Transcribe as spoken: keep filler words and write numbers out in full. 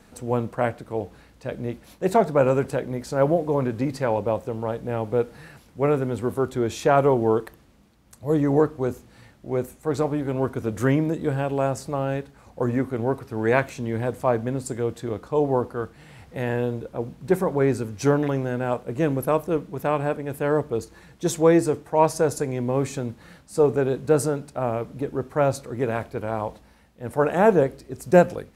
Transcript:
It's one practical technique. They talked about other techniques, and I won't go into detail about them right now, but one of them is referred to as shadow work, where you work with, with, for example, you can work with a dream that you had last night, or you can work with the reaction you had five minutes ago to a coworker, and uh, different ways of journaling that out. Again, without, the, without having a therapist, just ways of processing emotion so that it doesn't uh, get repressed or get acted out. And for an addict, it's deadly.